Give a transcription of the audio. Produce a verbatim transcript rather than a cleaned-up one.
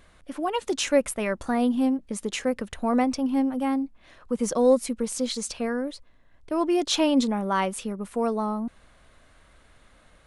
If one of the tricks they are playing him is the trick of tormenting him again with his old superstitious terrors, there will be a change in our lives here before long.